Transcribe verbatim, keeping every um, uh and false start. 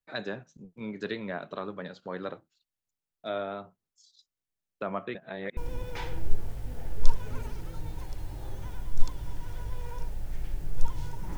aja, jadi nggak terlalu banyak spoiler. Uh, sama kayak